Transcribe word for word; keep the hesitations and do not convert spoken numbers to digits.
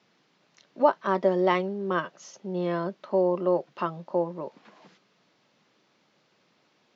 what are the landmarks near Telok Paku Road